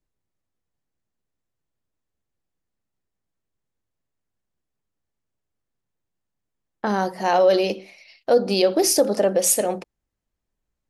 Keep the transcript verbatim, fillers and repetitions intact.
Ah, cavoli. Oddio, questo potrebbe essere un